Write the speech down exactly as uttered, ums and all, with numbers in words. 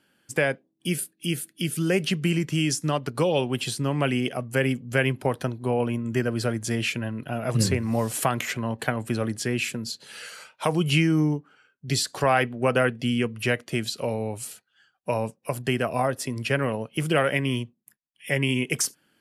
is that if if if legibility is not the goal, which is normally a very very important goal in data visualization, and uh, I would mm. say in more functional kind of visualizations, how would you describe what are the objectives of of of data arts in general, if there are any any